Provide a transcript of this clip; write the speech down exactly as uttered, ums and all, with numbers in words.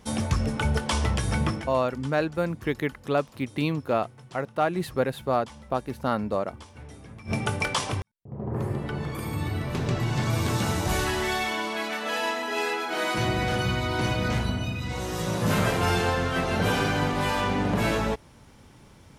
और Melbourne cricket club की team का अड़तालीस बरस बाद पाकिस्तान दौरा।